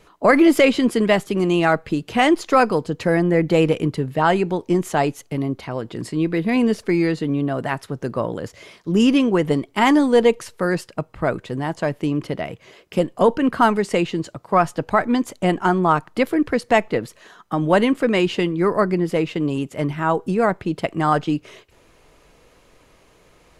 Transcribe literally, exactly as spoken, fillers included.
Organizations investing in E R P can struggle to turn their data into valuable insights and intelligence. And you've been hearing this for years, and you know that's what the goal is. Leading with an analytics-first approach, and that's our theme today, can open conversations across departments and unlock different perspectives on what information your organization needs and how E R P technology